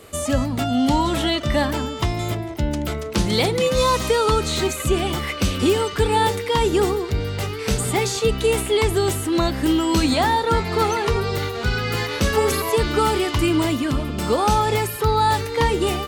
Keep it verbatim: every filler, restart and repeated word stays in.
Все мужика, для меня ты лучше всех, и украдкою со щеки слезу смахну я рукой. Пусть и горе ты мое, горе сладкое,